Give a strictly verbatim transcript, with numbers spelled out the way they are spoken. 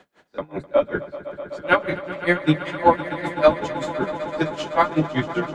amongst others. So now we compare the power of these L juicer to the chocolate juicer.